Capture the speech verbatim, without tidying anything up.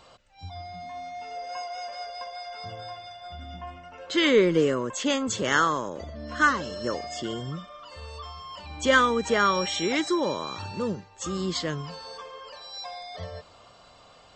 智柳千桥太有情，佼佼实作弄机声。